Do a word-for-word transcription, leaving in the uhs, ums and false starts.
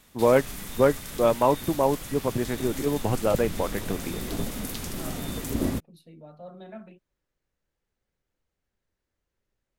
Word word mouth to mouth जो publicity होती है वो बहुत ज़्यादा इंपॉर्टेंट होती है। बिल्कुल सही बात। और मैं ना